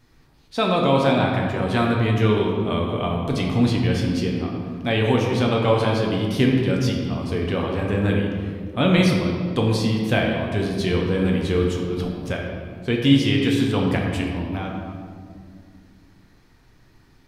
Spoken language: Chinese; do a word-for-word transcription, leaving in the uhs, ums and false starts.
上到高山啊，感觉好像那边就呃呃，不仅空气比较新鲜啊，那也或许上到高山是离天比较近啊，所以就好像在那里好像没什么东西在哦，就是只有在那里只有主的同在，所以第一节就是这种感觉哦。那